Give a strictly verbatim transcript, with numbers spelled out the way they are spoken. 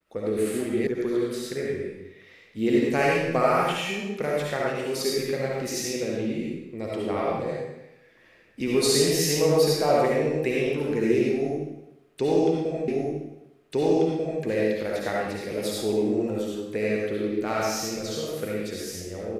Quando eu fui ler, depois eu descrevi. E ele está embaixo, praticamente você fica na piscina ali, natural, né? E você em cima você está vendo um templo grego todo, todo completo, praticamente aquelas colunas, o teto, ele está assim na sua frente, assim. É um,